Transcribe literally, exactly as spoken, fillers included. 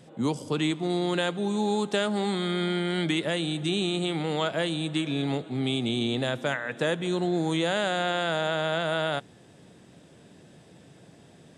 يخربون بيوتهم بأيديهم وأيدي المؤمنين فاعتبروا يا